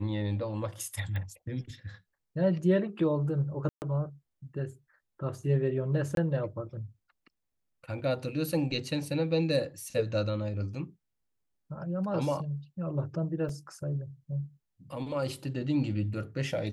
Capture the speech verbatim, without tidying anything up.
yerinde olmak istemezdim. Yani diyelim ki oldun. O kadar bana des- tavsiye veriyorsun. Ne sen ne yapardın? Kanka hatırlıyorsan geçen sene ben de Sevda'dan ayrıldım. Ha, Ama yamazsın. Allah'tan biraz kısaydı. Ama işte dediğim gibi dört beş ay